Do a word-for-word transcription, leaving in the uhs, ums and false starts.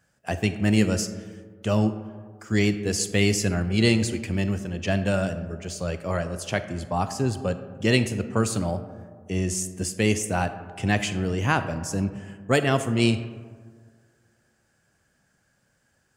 I think many of us don't create this space in our meetings. We come in with an agenda and we're just like, all right, let's check these boxes. But getting to the personal is the space that connection really happens. And right now for me,